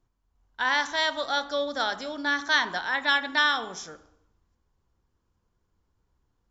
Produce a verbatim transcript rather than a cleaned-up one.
俺还不俺狗的就难看的，俺让人拿我是。